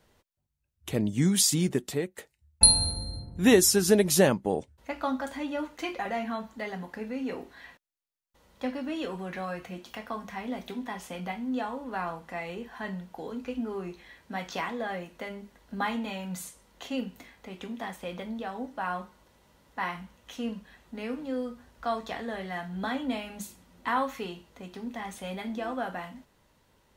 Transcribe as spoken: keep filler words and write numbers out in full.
Can you see the tick? This is an example. Các con có thấy dấu tick ở đây không? Đây là một cái ví dụ. Trong cái ví dụ vừa rồi thì các con thấy là chúng ta sẽ đánh dấu vào cái hình của cái người mà trả lời tên My name's Kim. Thì chúng ta sẽ đánh dấu vào bạn Kim. Nếu như câu trả lời là My name's Alfie thì chúng ta sẽ đánh dấu vào bạn